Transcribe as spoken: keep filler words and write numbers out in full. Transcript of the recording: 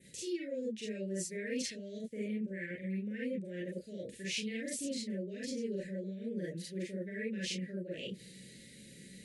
Two-year-old Jo was very tall, thin, and brown, and reminded one of a colt, for she never seemed to know what to do with her long limbs, which were very much in her way.